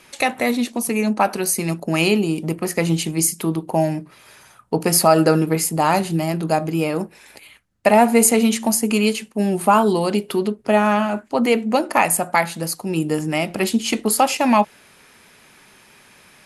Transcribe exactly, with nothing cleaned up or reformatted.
Acho que até a gente conseguiria um patrocínio com ele, depois que a gente visse tudo com o pessoal ali da universidade, né, do Gabriel, pra ver se a gente conseguiria, tipo, um valor e tudo pra poder bancar essa parte das comidas, né? Pra gente, tipo, só chamar